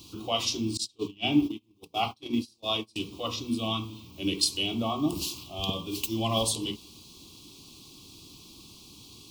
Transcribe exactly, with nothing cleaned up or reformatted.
for questions till the end. We can go back to any slides you have questions on and expand on them. Uh, but we want to also make